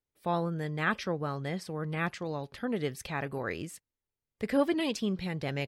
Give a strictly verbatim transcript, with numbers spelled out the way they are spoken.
fall in the natural wellness or natural alternatives categories. The COVID nineteen pandemic